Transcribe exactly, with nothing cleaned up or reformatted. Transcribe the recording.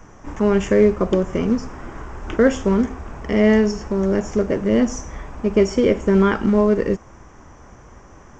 I want to show you a couple of things. First one is, well, let's look at this. You can see if the night mode is